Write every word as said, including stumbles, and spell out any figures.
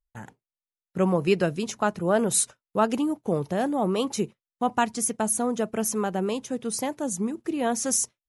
Promovido há vinte e quatro anos, o Agrinho conta anualmente com a participação de aproximadamente oitocentas mil crianças